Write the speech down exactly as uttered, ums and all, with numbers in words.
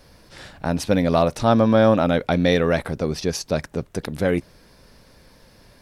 and spending a lot of time on my own. And I, I made a record that was just like the, the very